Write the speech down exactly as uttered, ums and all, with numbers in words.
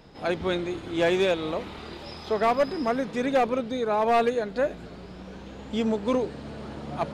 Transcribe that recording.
అయిపోయింది ఈ ఐదేళ్లలో. సో కాబట్టి మళ్ళీ తిరిగి అభివృద్ధి రావాలి అంటే ఈ ముగ్గురు